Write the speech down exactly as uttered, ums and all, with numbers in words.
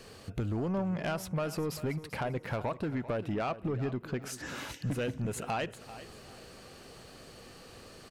Belohnung erstmal so. Es winkt keine Karotte wie bei Diablo. Hier, du kriegst ein seltenes Eid.